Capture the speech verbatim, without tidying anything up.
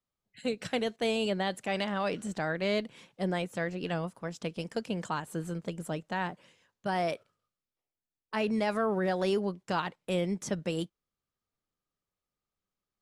kind of thing. And that's kind of how it started. And I started, you know, of course, taking cooking classes and things like that. But I never really got into baking